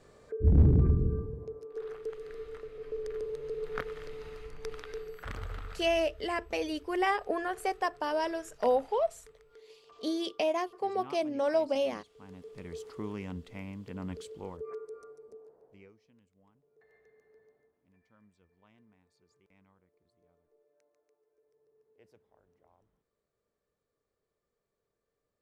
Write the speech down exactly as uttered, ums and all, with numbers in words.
Que la película uno se tapaba los ojos y era como que no lo vea. It's a hard job.